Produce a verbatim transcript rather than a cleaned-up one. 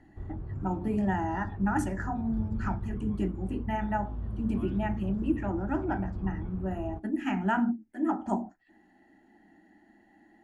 Đầu tiên là nó sẽ không học theo chương trình của Việt Nam đâu. Chương trình Việt Nam thì em biết rồi, nó rất là đặt nặng về tính hàn lâm, tính học thuật.